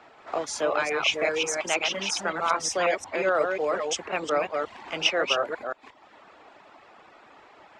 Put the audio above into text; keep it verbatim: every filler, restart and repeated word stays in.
Also, Irish Ferries connections from Rosslare Europort to Pembroke and Cherbourg.